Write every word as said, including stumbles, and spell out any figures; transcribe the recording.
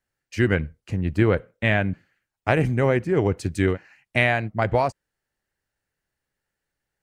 Joubin, can you do it? And I had no idea what to do. And my boss